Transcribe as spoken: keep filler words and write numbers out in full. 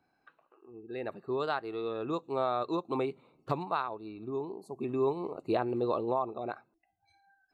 lên là phải khứa ra thì nước ướp nó mới thấm vào, thì nướng sau khi nướng thì ăn nó mới gọi là ngon các bạn ạ.